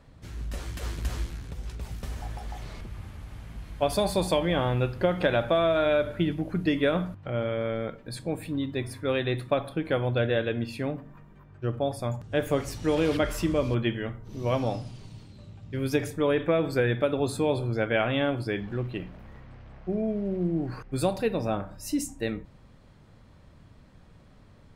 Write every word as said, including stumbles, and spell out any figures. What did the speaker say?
Pour l'instant, on s'en sort bien, hein. Notre coque, elle a pas pris beaucoup de dégâts. Euh, Est-ce qu'on finit d'explorer les trois trucs avant d'aller à la mission? Je pense. Hein. Il faut explorer au maximum au début, hein. Vraiment. Si vous explorez pas, vous n'avez pas de ressources, vous avez rien, vous allez être bloqué. Ouh, vous entrez dans un système.